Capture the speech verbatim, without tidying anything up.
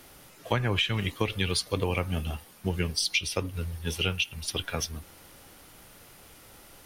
Kłaniał się i kornie rozkładał ramiona, mówiąc z przesadnym, niezręcznym sarkazmem.